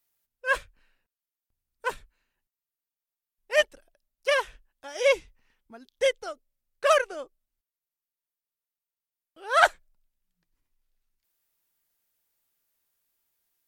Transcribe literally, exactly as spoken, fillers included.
¡Entra! ¡Ya! ¡Ahí! ¡Maldito gordo! ¡Ah!